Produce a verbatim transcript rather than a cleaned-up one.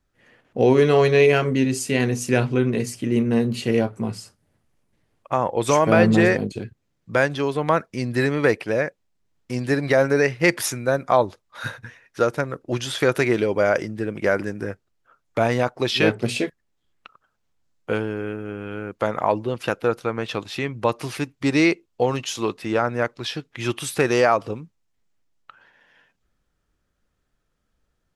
O oyunu oynayan birisi yani silahların eskiliğinden şey yapmaz. Aa, o zaman Şüphelenmez bence bence. bence o zaman indirimi bekle. İndirim geldiğinde de hepsinden al. Zaten ucuz fiyata geliyor bayağı indirim geldiğinde. Ben yaklaşık Yaklaşık eee, ben aldığım fiyatları hatırlamaya çalışayım. Battlefield biri on üç zloty yani yaklaşık yüz otuz T L'ye aldım.